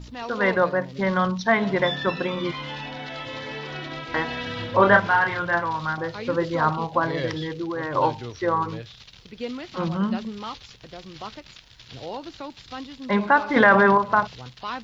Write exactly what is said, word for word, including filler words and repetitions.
Lo vedo perché non c'è il diretto Brindisi o da Bari o da Roma. Adesso vediamo quale delle due opzioni. Mm-hmm. E infatti l'avevo fatto